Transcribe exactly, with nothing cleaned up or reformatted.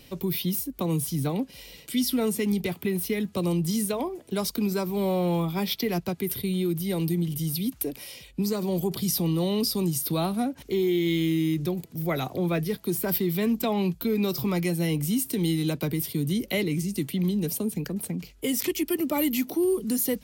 Office pendant six ans, puis sous l'enseigne Hyper Plein Ciel pendant dix ans. Lorsque nous avons racheté la papeterie Audi en deux mille dix-huit, nous avons repris son nom, son histoire. Et donc voilà, on va dire que ça fait vingt ans que notre magasin existe, mais la papeterie Audi, elle, existe depuis mille neuf cent cinquante-cinq. Est-ce que tu peux nous parler du coup de cette